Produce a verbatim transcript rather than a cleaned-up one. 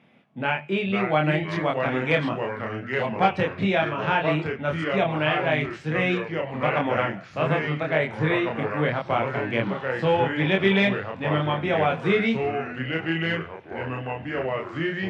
na ili na wananchi ili wa Kangema wapate pia mahali nasikia mnaenda x-ray mpaka Murang'a. Sasa tunataka x-ray ikue hapa Kangema. So vile vile nimemwambia waziri so vile vile nimemwambia waziri